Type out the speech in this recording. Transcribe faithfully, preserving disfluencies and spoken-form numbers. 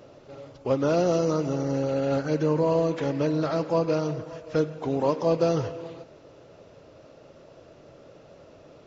وما أدراك ما العقبة فك رقبة